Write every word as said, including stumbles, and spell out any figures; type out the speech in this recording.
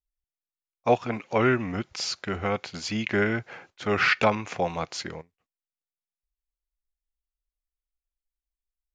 Auch in Olmütz gehört Siegel zur Stammformation.